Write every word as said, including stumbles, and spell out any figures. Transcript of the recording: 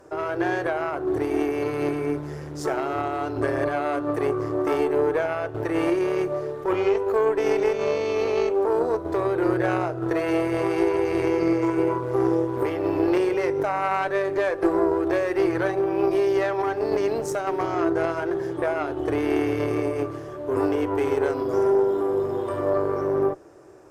രാത്രി ശാന്തരാത്രി തിരുരാത്രി പുൽക്കുടിലിൽ പൂത്തൊരു രാത്രി വിണ്ണിലെ താരകദൂതരിറങ്ങിയ മണ്ണിൻ സമാധാന രാത്രി ഉണ്ണി പിറന്നു.